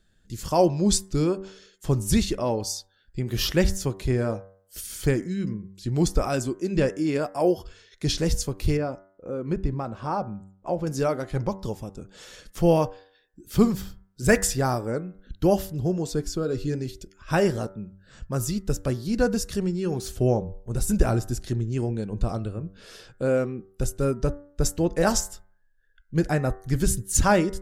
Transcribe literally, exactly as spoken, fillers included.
Die Frau musste von sich aus den Geschlechtsverkehr verüben. Sie musste also in der Ehe auch Geschlechtsverkehr äh, mit dem Mann haben, auch wenn sie da gar keinen Bock drauf hatte. Vor fünf, sechs Jahren durften Homosexuelle hier nicht heiraten. Man sieht, dass bei jeder Diskriminierungsform, und das sind ja alles Diskriminierungen unter anderem, ähm, dass, da, dass, dass dort erst mit einer gewissen Zeit